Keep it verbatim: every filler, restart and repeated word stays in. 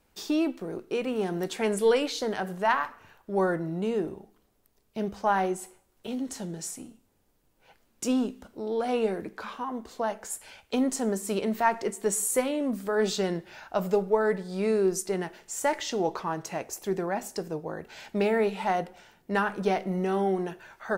Hebrew idiom, the translation of that word new, implies intimacy. Deep, layered, complex intimacy. In fact, it's the same version of the word used in a sexual context through the rest of the word. Mary had not yet known her